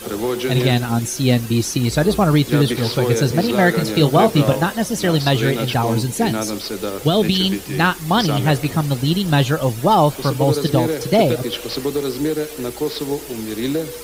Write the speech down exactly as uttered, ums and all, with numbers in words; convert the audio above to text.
and again on C N B C. So I just want to read through this real quick. It says, many Americans feel wealthy, but not necessarily measure it in dollars and cents. Well-being, not money, has become the leading measure of wealth for most adults today.